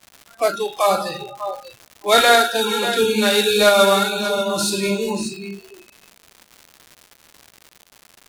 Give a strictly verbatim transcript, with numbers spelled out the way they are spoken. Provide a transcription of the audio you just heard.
حق تقاته ولا تموتن إلا وأنتم مسلمون.